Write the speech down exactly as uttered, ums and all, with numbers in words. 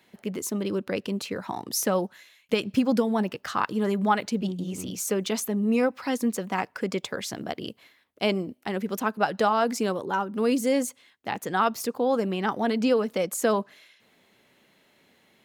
that somebody would break into your home. So they, people don't want to get caught. You know, they want it to be mm-hmm. easy. So just the mere presence of that could deter somebody. And I know people talk about dogs, you know, but loud noises, that's an obstacle. They may not want to deal with it. So